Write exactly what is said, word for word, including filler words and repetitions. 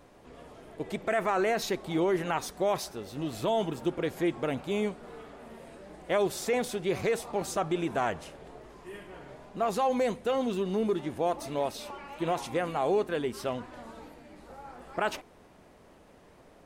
O que prevalece aqui hoje nas costas, nos ombros do prefeito Branquinho, é o senso de responsabilidade. Nós aumentamos o número de votos nossos, que nós tivemos na outra eleição. Praticamente